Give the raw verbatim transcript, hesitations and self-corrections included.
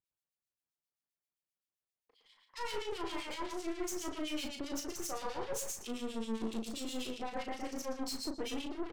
Então, é uma diversidade de duas pessoas e que, na verdade, eles vão te suprir